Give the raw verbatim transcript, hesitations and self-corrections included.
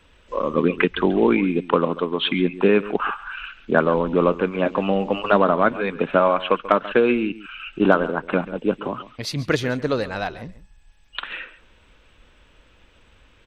lo bien que estuvo, y después los otros dos siguientes, uf, ya lo, yo lo temía como, como una barabanda, empezaba a soltarse y, y la verdad es que las metía todas. Es impresionante lo de Nadal, ¿eh?